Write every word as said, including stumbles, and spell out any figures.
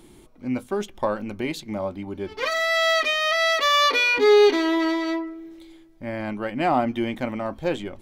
In the first part, in the basic melody, we did. And right now I'm doing kind of an arpeggio.